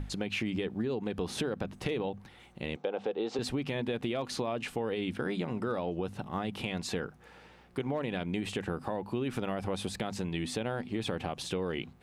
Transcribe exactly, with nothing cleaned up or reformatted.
So make sure you get real maple syrup at the table. And a benefit is this weekend at the Elks Lodge for a very young girl with eye cancer. Good morning, I'm News Director Carl Cooley for the Northwest Wisconsin News Center. Here's our top story.